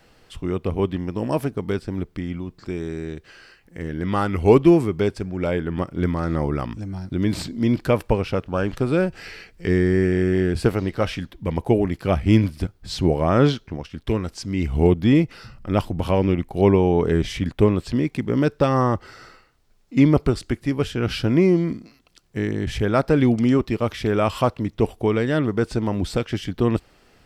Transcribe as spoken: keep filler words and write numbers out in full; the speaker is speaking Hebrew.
זכויות ההודים בדרום אפריקה בעצם לפעילות למען הודו, ובעצם אולי למען העולם. למען. זה מין, מין קו פרשת מים כזה. ספר נקרא, במקור הוא נקרא הינד סווראז', כלומר שלטון עצמי הודי. אנחנו בחרנו לקרוא לו שלטון עצמי, כי באמת עם הפרספקטיבה של השנים, שאלת הלאומיות היא רק שאלה אחת מתוך כל העניין, ובעצם המושג של שלטון